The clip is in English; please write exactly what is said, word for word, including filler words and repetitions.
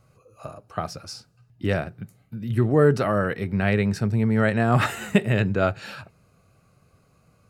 uh, process. Yeah, your words are igniting something in me right now. and uh,